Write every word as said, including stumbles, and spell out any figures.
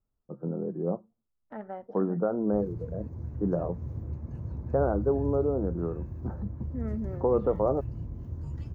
adını veriyor. Evet. O yüzden meyve, pilav. Genelde bunları öneriyorum. Hı hı. Çikolata falan